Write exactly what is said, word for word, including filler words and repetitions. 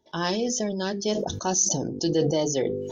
Eyes are not yet accustomed to the desert.